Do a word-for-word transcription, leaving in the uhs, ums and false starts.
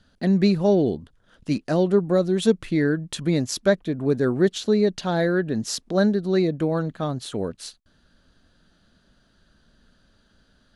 And behold, the elder brothers appeared to be inspected with their richly attired and splendidly adorned consorts.